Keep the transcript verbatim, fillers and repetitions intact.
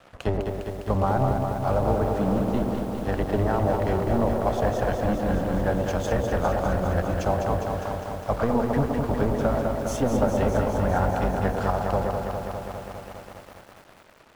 che domani alla nuova Infiniti e riteniamo che uno possa essere finito nel duemiladiciassette e l'altro nel duemiladiciotto, avremo più sicurezza sia in Battega come anche nel tratto